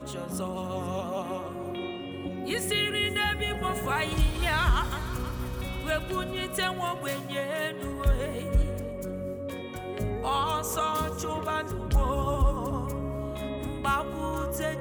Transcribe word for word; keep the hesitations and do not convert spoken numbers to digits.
Isiri nebi mo fire, we bunite wo benye nuwe. Oso chuba nuwo, mbakute